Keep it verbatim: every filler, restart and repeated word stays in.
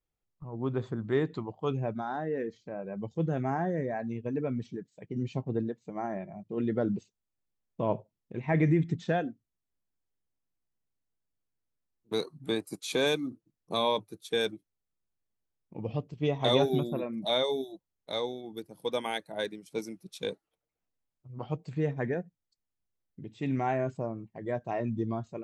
موجودة في البيت وباخدها معايا الشارع، باخدها معايا يعني غالبا مش لبس، أكيد مش هاخد اللبس معايا يعني هتقول لي بلبس. طب الحاجة دي بتتشال؟ ب... بتتشال. اه بتتشال. وبحط فيها او حاجات مثلا؟ او او بتاخدها معاك عادي، مش لازم تتشال. بحط فيها حاجات؟ بتشيل معايا مثلا حاجات عندي مثلا؟